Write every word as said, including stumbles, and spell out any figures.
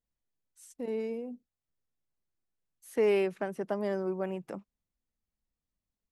Sí, sí, Francia también es muy bonito.